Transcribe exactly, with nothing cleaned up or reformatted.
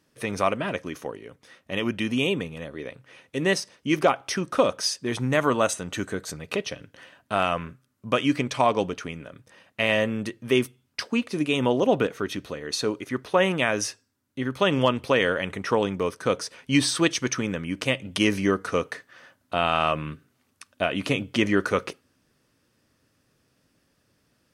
things automatically for you, and it would do the aiming and everything. In this, you've got two cooks. There's never less than two cooks in the kitchen, um, but you can toggle between them. And they've tweaked the game a little bit for two players. So if you're playing as if you're playing one player and controlling both cooks, you switch between them. You can't give your cook um, uh, you can't give your cook